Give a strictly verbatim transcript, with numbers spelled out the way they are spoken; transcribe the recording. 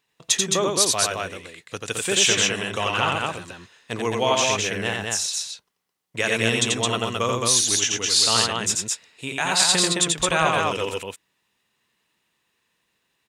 two boats by the lake, but the fishermen had gone out of them, and were washing their nets. Getting into one of the boats, which was Simon's, he asked him to put out a little.